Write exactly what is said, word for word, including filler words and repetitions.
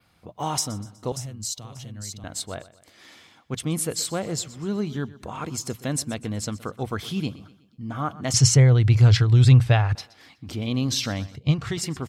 Awesome. Go ahead and stop generating that sweat. Which means that sweat is really your body's defense mechanism for overheating, not necessarily because you're losing fat, gaining strength, increasing performance,